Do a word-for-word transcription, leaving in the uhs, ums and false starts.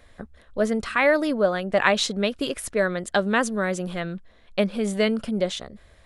was entirely willing that I should make the experiment of mesmerizing him in his then condition.